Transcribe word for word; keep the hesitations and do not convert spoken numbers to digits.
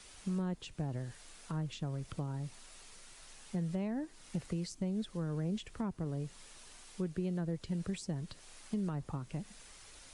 Much better, I shall reply. And there, if these things were arranged properly, would be another ten percent in my pocket.